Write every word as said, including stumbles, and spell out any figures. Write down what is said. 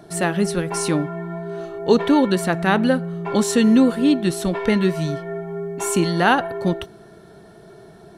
sa résurrection. Autour de sa table, on se nourrit de son pain de vie. C'est là qu'on trouve